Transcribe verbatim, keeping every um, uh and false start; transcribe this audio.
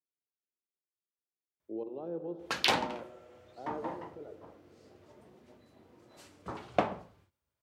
والله بص، آه، انا زي ما قلت لك